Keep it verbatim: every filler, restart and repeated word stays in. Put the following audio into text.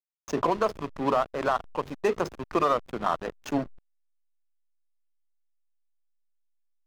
Seconda struttura è la cosiddetta struttura razionale, su